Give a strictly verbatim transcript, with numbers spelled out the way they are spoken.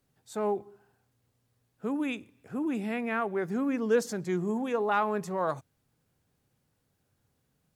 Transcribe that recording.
So who we, who we hang out with, who we listen to, who we allow into our